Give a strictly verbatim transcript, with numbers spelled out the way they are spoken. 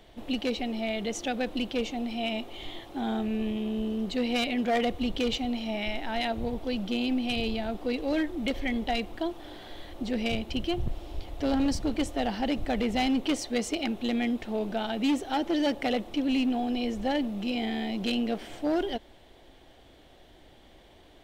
Application है, desktop application है, जो है एंड्रॉयड एप्लीकेशन है, आया वो कोई गेम है या कोई और डिफरेंट टाइप का जो है, ठीक है। तो हम इसको किस तरह, हर एक का डिज़ाइन किस वे से इम्प्लीमेंट होगा। These authors are collectively known as the gang of four.